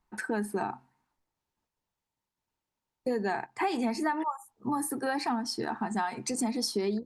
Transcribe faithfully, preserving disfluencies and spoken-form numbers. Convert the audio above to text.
特色。对的，他以前是在莫斯莫斯科上学，好像之前是学医。